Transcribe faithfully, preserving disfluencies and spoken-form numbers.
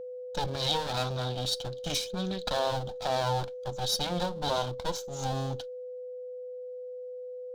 The marijuana is traditionally called out of a single block of wood.